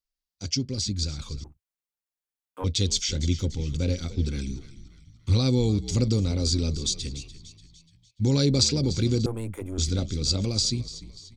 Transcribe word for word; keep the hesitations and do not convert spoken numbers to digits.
a čupla si k záchodu. Otec však vykopol dvere a udrel ju. Hlavou tvrdo narazila do steny. Bola iba slabo pri vedomí, keď ju zdrapil za vlasy